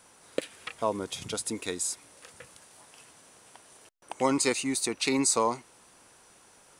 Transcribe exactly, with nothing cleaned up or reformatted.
helmet, just in case. Once you have used your chainsaw,